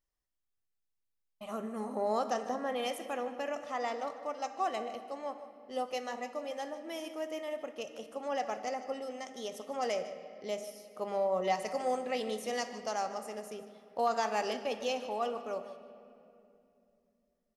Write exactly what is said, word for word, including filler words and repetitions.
Pero no, tantas maneras de separar un perro, jalarlo por la cola, es como lo que más recomiendan los médicos veterinarios porque es como la parte de la columna y eso como le, les, como le hace como un reinicio en la computadora, vamos a hacerlo así, o agarrarle el pellejo o algo, pero